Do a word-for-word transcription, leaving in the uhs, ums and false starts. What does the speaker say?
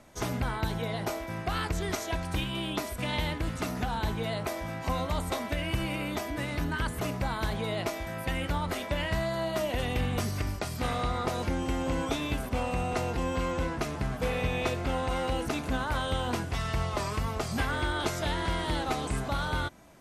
Має, бачиш, як тінь в скелю тікає, голосом дивним нас вітає цей новий день. Знову і знову видно з вікна наше розпа.